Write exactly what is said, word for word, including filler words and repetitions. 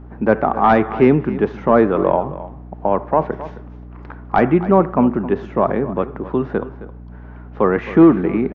that I came to destroy the law or prophets. I did not come to destroy, but to fulfill. For assuredly